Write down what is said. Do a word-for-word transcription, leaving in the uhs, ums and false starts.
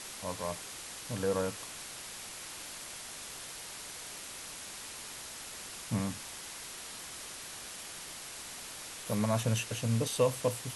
أربعة. ولا إيه رأيك؟ مم. طب ما أنا عشان عشان بس أوفر فلوس.